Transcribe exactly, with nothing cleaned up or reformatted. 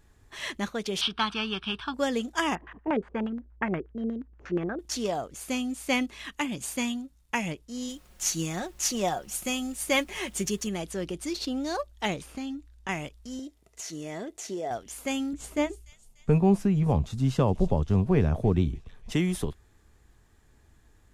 那或者是大家也可以透过零二二三二一九九三三二三二一九九三三，直接进来做一个咨询哦，二三二一九九三三。本公司以往之绩效不保证未来获利，且与所